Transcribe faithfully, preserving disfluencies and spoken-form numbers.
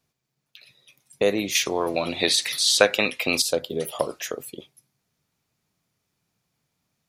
Eddie Shore won his second consecutive Hart Trophy.